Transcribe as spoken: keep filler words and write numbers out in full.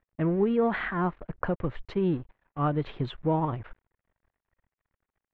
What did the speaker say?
and we'll have a cup of tea, added his wife.